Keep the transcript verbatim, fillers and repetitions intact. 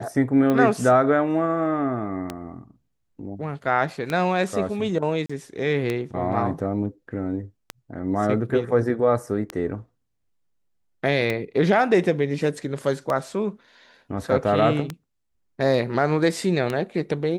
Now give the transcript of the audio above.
cinco mil Não, litros c- d'água é uma... uma uma caixa. Não, é cinco caixa. milhões. Errei, foi Ah, mal. então é muito grande. É maior do Cinco que o Foz do milhões. Iguaçu inteiro. É, eu já andei também de jet ski no Foz do Iguaçu, Nas só cataratas? que. É, mas não desci não, né? Porque também